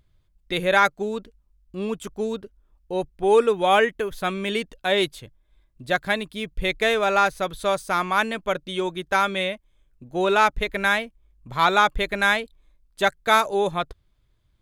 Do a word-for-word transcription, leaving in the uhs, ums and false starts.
तेहरा कूद, ऊँच कूद ओ पोल वॉल्ट सम्मिलित अछि, जखन कि फेकयवला सबसँ सामान्य प्रतियोगितामे गोला फेकनाइ, भाला फेकनाइ, चक्का ओ हथौड़ा।